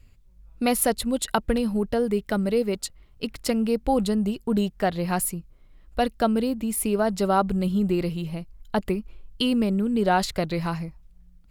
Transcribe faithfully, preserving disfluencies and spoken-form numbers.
ਮੈਂ ਸੱਚਮੁੱਚ ਆਪਣੇ ਹੋਟਲ ਦੇ ਕਮਰੇ ਵਿੱਚ ਇੱਕ ਚੰਗੇ ਭੋਜਨ ਦੀ ਉਡੀਕ ਕਰ ਰਿਹਾ ਸੀ, ਪਰ ਕਮਰੇ ਦੀ ਸੇਵਾ ਜਵਾਬ ਨਹੀਂ ਦੇ ਰਹੀ ਹੈ ਅਤੇ ਇਹ ਮੈਨੂੰ ਨਿਰਾਸ਼ ਕਰ ਰਿਹਾ ਹੈ।